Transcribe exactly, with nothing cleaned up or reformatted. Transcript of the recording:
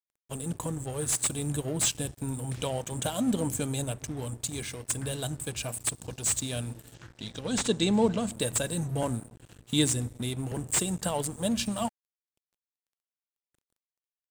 und in Konvois zu den Großstädten, um dort unter anderem für mehr Natur- und Tierschutz in der Landwirtschaft zu protestieren. Die größte Demo läuft derzeit in Bonn. Hier sind neben rund zehntausend Menschen auch